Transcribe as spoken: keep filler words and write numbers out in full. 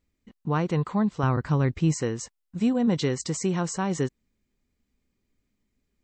white and cornflower colored pieces. View images to see how sizes